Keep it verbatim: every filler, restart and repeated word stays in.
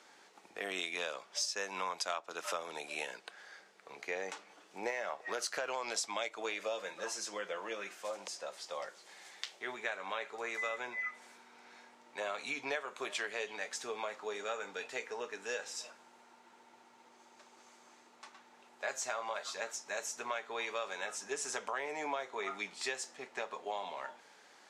There you go, sitting on top of the phone again. Okay, now let's cut on this microwave oven. This is where the really fun stuff starts. Here we got a microwave oven. Now, you'd never put your head next to a microwave oven, but take a look at this. That's how much. That's that's the microwave oven. That's this is a brand new microwave we just picked up at Walmart.